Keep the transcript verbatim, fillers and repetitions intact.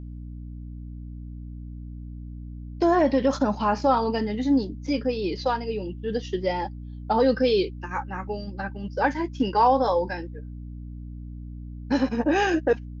对对，就很划算，我感觉就是你既可以算那个永居的时间，然后又可以拿拿工拿工资，而且还挺高的，我感觉。